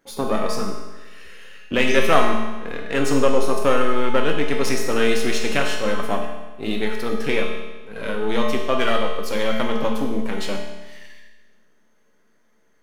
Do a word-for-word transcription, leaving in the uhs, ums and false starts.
kostnader. Och sen längre fram, en som det har lossnat för väldigt mycket på sistone är Swish the Cash då, i alla fall, i V sjuttioniotre. Och jag tippade i det här loppet, så jag kan väl ta ton kanske.